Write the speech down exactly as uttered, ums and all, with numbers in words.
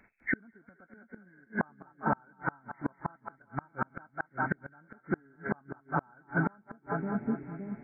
ซึ่งนั้นถือเป็นประเทศที่มีความหลากหลายทางชีวภาพเป็นอย่างมากเลยนะครับหนึ่งในนั้นก็คือความหลากหลายทางด้าน